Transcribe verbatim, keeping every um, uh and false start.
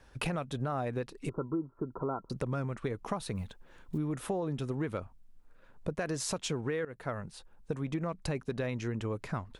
We cannot deny that if a bridge should collapse at the moment we are crossing it, we would fall into the river, but that is such a rare occurrence that we do not take the danger into account.